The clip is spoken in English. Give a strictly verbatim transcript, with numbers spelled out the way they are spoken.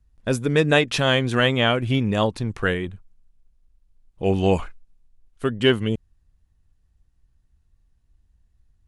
As the midnight chimes rang out, he knelt and prayed. "O Lord, forgive me.